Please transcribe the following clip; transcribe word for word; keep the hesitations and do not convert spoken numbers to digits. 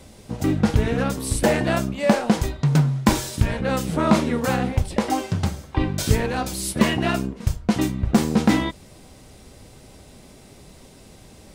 Get up, stand up, yeah. Stand up from your right. Get up, stand up.